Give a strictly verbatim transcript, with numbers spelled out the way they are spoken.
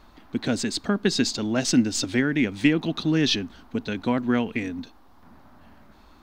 because its purpose is to lessen the severity of vehicle collision with the guardrail end.